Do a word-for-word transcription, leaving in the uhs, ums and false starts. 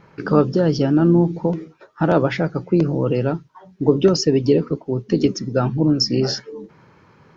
bikaba byajyana n'uko hari abashaka kwihorera ngo byose bigerekwe ku butegetsi bwa Nkurunziza